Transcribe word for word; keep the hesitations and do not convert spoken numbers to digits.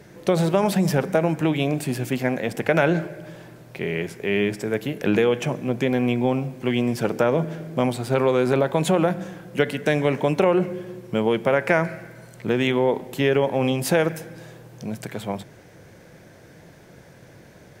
Entonces vamos a insertar un plugin, si se fijan, este canal, que es este de aquí, el D ocho, no tiene ningún plugin insertado. Vamos a hacerlo desde la consola. Yo aquí tengo el control, me voy para acá, le digo quiero un insert, en este caso vamos a